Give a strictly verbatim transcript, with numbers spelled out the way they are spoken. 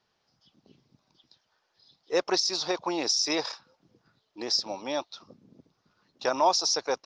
É preciso reconhecer, nesse momento, que a nossa secretária